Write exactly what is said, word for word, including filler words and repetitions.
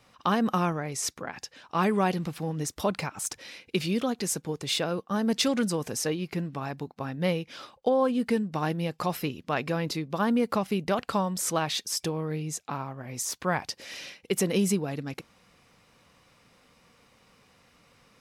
I'm R A Spratt. I write and perform this podcast. If you'd like to support the show, I'm a children's author, so you can buy a book by me, or you can buy me a coffee by going to buymeacoffee.com slash stories R A Spratt. It's an easy way to make it.